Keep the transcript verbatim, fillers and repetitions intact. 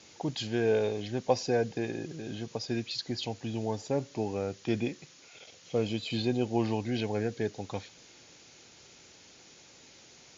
Écoute, je vais, euh, je vais passer à des, je vais passer à des petites questions plus ou moins simples pour euh, t'aider. Enfin, je suis généreux aujourd'hui, j'aimerais bien payer ton café.